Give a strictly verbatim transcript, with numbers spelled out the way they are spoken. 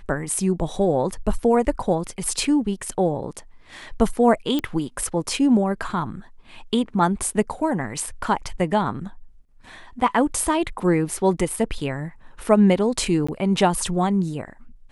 heifers you behold before the colt is two weeks old. Before eight weeks will two more come. Eight months the corners cut the gum. The outside grooves will disappear from middle to in just one year.